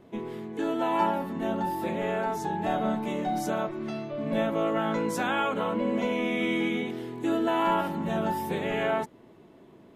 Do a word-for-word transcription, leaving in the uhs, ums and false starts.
Your love never fails, it never gives up, never runs out on me. Your love never fails.